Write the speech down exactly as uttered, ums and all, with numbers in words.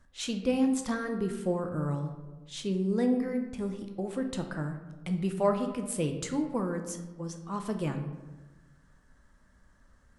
She danced on before Earl. She lingered till he overtook her, and before he could say two words, was off again.